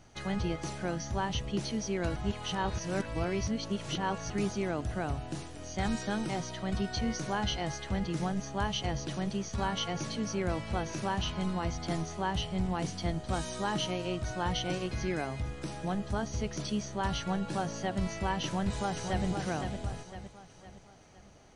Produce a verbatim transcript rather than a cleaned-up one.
twentieths Pro slash P twenty thirty Pro, Samsung S twenty-two slash S twenty-one slash S twenty slash S twenty plus slash Hinwise ten slash Hinwise ten plus slash A eight slash A eighty, OnePlus six T slash OnePlus seven slash OnePlus seven Pro.